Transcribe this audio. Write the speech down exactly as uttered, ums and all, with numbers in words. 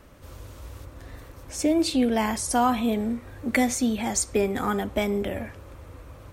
Since you last saw him, Gussie has been on a bender.